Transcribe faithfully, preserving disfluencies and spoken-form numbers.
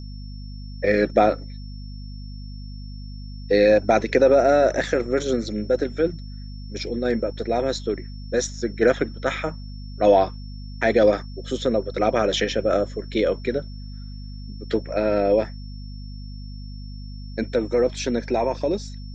آه، بعد آه، بعد كده بقى اخر فيرجنز من باتل فيلد مش اونلاين بقى، بتلعبها ستوري، بس الجرافيك بتاعها روعة، حاجة وهم، وخصوصا لو بتلعبها على شاشة بقى فور كيه او كده، بتبقى وهم. انت مجربتش انك تلعبها خالص؟